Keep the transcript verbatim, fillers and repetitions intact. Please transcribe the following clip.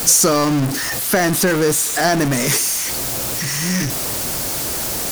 some fan service anime.